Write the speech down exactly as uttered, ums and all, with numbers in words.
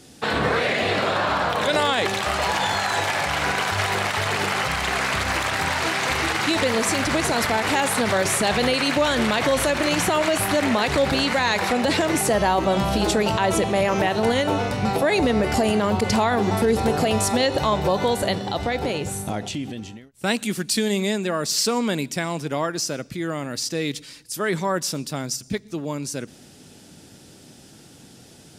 Good night. You've been listening to Wixsong's broadcast number seven eighty-one. Michael's opening song was the Michael B. Rag from the Homestead album, featuring Isaac May on mandolin, Raymond McLean on guitar, and Ruth McLean Smith on vocals and upright bass. Our chief engineer. Thank you for tuning in. There are so many talented artists that appear on our stage. It's very hard sometimes to pick the ones that